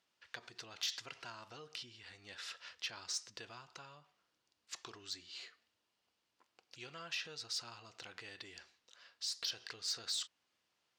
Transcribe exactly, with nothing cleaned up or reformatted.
Kapitola čtvrtá. Velký hněv. Část devátá. V kruzích. Jonáše zasáhla tragédie. Střetl se s